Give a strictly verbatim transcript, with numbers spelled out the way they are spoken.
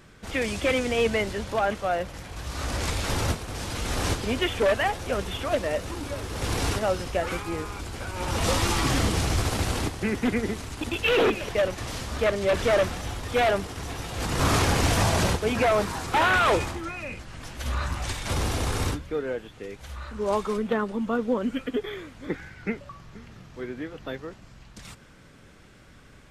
Dude, you can't even aim in, just blind fire. Can you destroy that? Yo, destroy that. What the hell does this guy think he is? Get him. Get him, yo, get him. Get him. Where you going? Ow! Whose kill did I just take? We're all going down one by one. Wait, does he have a sniper?